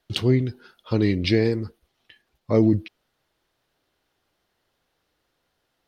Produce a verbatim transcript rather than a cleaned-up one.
Between honey and jam, I would